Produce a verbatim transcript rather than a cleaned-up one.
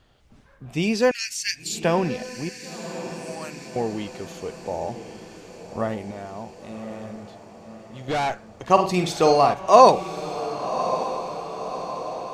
These are not set in stone yet. We have one more week of football right now, and you've got a couple teams still alive. Oh!